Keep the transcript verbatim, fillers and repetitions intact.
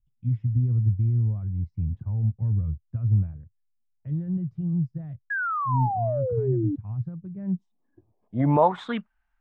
you should be able to beat a lot of these teams, home or road, doesn't matter. And then the teams that you are kind of a toss-up against, you mostly